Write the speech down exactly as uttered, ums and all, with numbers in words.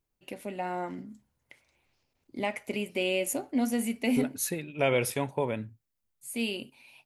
que fue la, la actriz de eso. No sé si La- te... sí, la versión joven. Sí,